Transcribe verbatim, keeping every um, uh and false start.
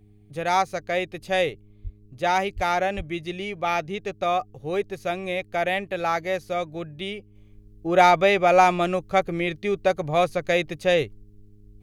जरा सकैत छै, जाहि कारण बिजली बाधित तऽ होयत सङे करेन्ट लागय सँ गुड्डी उड़ाबयवला मनुक्खक मृत्यु तक भऽ सकैत छै।